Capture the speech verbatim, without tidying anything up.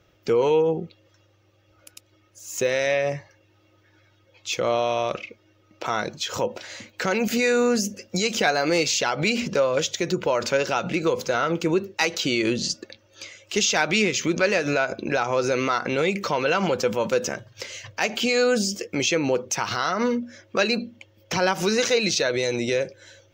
دو، سه، چهار، پنج. خب confused یه کلمه شبیه داشت که تو پارت های قبلی گفتم که بود accused که شبیهش بود ولی از لحاظ معنایی کاملا متفاوتن. accused میشه متهم ولی تلفظی خیلی شبیهن دیگه.